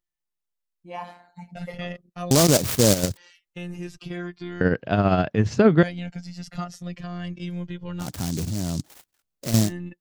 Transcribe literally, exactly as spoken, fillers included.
Yeah, I I love that show. And his character uh, is so great, you know, 'cause he's just constantly kind even when people are not kind to him. And